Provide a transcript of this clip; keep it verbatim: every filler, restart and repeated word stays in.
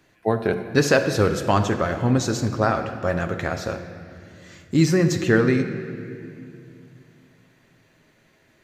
Ported. This episode is sponsored by Home Assistant Cloud by Nabokasa. Easily and securely